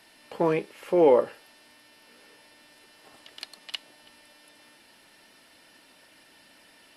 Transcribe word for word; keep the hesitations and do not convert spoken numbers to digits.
point four.